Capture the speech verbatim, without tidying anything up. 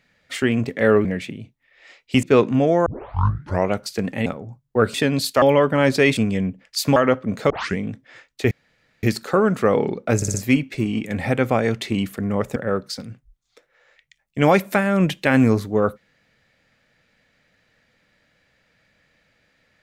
to Aero Energy. He's built more products than anyone, working in small organization in startup and coaching to his current role as V P and head of I O T for Northern Ericsson. You know, I found Daniel's work